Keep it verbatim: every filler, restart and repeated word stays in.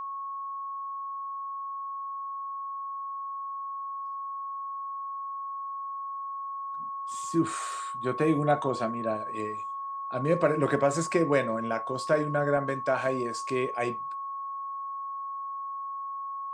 Sí, uf, yo te digo una cosa, mira, eh, a mí me parece, lo que pasa es que, bueno, en la costa hay una gran ventaja y es que hay